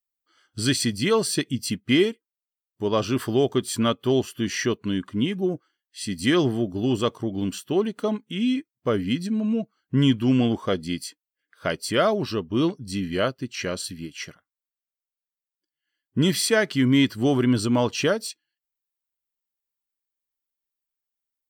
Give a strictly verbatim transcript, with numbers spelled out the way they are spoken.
Засиделся и теперь, положив локоть на толстую счетную книгу, сидел в углу за круглым столиком и, по-видимому, не думал уходить, хотя уже был девятый час вечера. Не всякий умеет вовремя замолчать